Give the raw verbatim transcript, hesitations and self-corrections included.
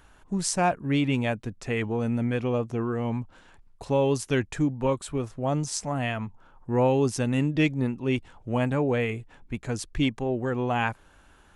who sat reading at the table in the middle of the room, closed their two books with one slam, rose and indignantly went away because people were laughing.